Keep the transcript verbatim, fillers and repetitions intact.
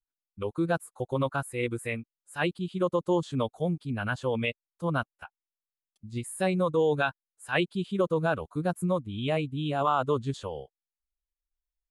ろくがつここのか西武戦、才木浩人投手の今季ななしょうめとなった。実際の動画、才木浩人がろくがつの ディーアイディー アワード受賞。